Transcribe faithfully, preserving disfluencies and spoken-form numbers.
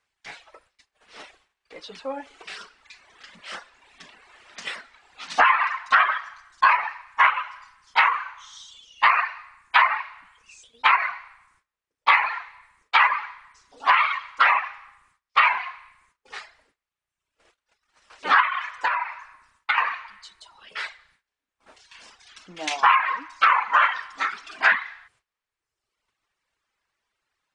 Get your toy. No.